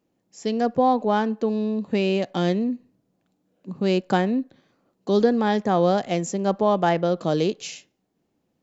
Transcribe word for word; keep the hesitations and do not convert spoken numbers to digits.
Singapore Kwangtung Hui Hui Kuan Golden Mile Tower and Singapore Bible College